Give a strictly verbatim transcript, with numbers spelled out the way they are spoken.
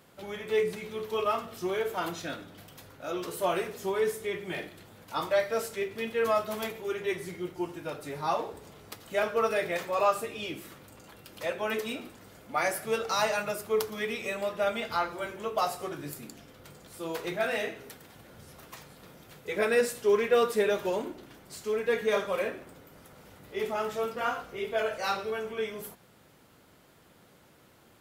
কুইরিটা execute করলাম throw এ function sorry throw এ statement আমরা একটা স্টেটমেন্টের মাধ্যমে কুইরিটা এক্সিকিউট করতে যাচ্ছি হাউ খেয়াল করে দেখেন বলা আছে ইফ এরপরে কি MySQL i underscore query এর মধ্যে আমি আর্গুমেন্ট গুলো পাস করে দিছি সো এখানে এখানে স্টোরিটা হচ্ছে এরকম স্টোরিটা খেয়াল করেন এই ফাংশনটা এই আর্গুমেন্ট গুলো ইউজ